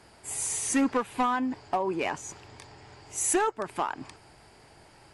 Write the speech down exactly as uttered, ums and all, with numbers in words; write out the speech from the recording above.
Super fun. Oh yes. Super fun.